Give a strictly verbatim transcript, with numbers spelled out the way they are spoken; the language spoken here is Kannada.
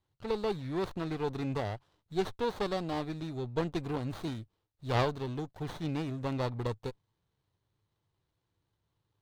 ಮಕ್ಕಳೆಲ್ಲ ಯು ಎಸ್ ನಲ್ಲಿರೋದ್ರಿಂದ ಎಷ್ಟೋ ಸಲ ನಾವಿಲ್ಲಿ ಒಬ್ಬಂಟಿದ್ರು ಅನ್ಸಿ ಯಾವುದ್ರಲ್ಲೂ ಖುಷಿನೇ ಇಲ್ದಂಗಾಗ್ಬಿಡತ್ತೆ.